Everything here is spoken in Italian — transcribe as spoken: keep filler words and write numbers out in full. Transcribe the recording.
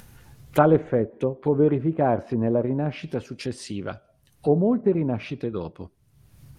Tale effetto può verificarsi nella rinascita successiva o molte rinascite dopo.